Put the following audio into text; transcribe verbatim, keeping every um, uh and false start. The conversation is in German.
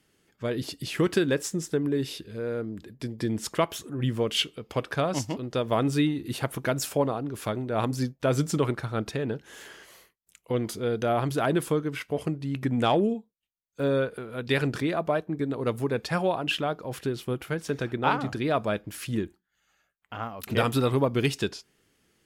Weil ich, ich hörte letztens nämlich ähm, den, den Scrubs Rewatch Podcast mhm. und da waren sie, ich habe ganz vorne angefangen, da haben sie, da sind sie noch in Quarantäne und äh, da haben sie eine Folge besprochen, die genau äh, deren Dreharbeiten genau oder wo der Terroranschlag auf das World Trade Center genau ah. die Dreharbeiten fiel. Ah, okay. Und da haben sie darüber berichtet.